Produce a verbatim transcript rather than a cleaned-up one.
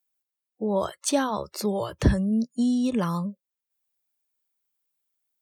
我叫佐藤一郎。